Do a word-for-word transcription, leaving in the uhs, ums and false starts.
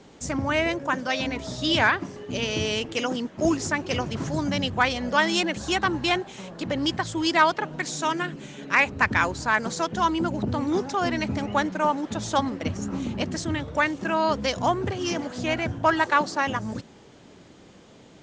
Se mueven cuando hay energía eh, que los impulsan, que los difunden, y cuando hay energía también que permita subir a otras personas a esta causa. A nosotros, a mí me gustó mucho ver en este encuentro a muchos hombres. Este es un encuentro de hombres y de mujeres por la causa de las mujeres.